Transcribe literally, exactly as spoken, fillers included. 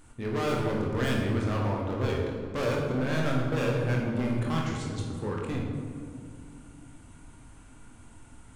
It was what the brandy was not long delayed, but the man on the bed had regained consciousness before it came.